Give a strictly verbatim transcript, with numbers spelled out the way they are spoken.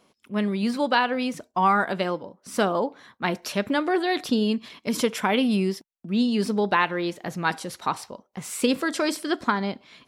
when reusable batteries are available. So my tip number thirteen is to try to use reusable batteries as much as possible. A safer choice for the planet